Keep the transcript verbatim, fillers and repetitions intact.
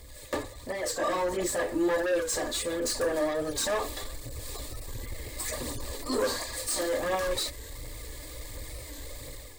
Then it's got all these like molar attachments going along the top. Turn it around.